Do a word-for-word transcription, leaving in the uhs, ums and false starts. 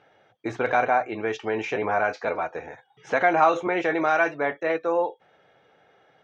इस प्रकार का इन्वेस्टमेंट शनि महाराज करवाते हैं। सेकंड हाउस में शनि महाराज बैठते हैं तो